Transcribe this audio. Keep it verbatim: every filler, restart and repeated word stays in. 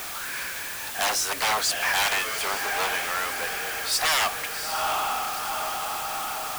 as the ghost padded through the living room and stopped.